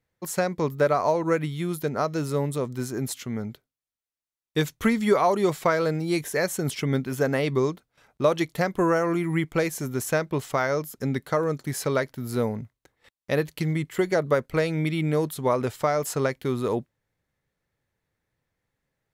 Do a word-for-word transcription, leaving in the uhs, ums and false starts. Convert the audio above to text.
samples that are already used in other zones of this instrument. If Preview Audio File in E X S instrument is enabled, Logic temporarily replaces the sample files in the currently selected zone, and it can be triggered by playing MIDI notes while the file selector is open.